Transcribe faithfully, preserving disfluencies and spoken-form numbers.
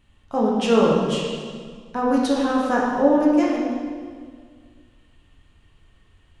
Oh, George, are we to have that all again?